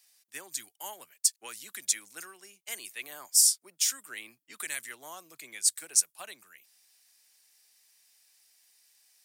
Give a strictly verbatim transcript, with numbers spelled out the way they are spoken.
They'll do all of it, while you can do literally anything else. With TruGreen, you can have your lawn looking as good as a putting green.